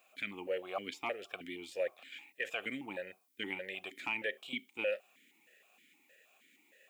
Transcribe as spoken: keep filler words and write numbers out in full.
kind of the way we always thought it was going to be. It was like, if they're going to win, they're going to need to kind of keep the